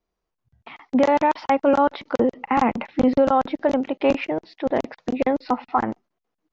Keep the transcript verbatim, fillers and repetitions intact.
There are psychological and physiological implications to the experience of fun.